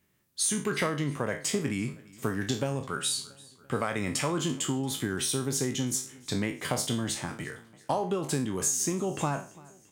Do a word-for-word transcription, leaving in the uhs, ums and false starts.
Supercharging productivity for your developers. Providing intelligent tools for your service agents to make customers happier. All built into a single platform.